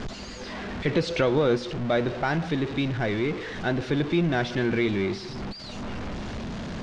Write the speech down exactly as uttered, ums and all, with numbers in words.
It is traversed by the Pan-Philippine Highway and the Philippine National Railways.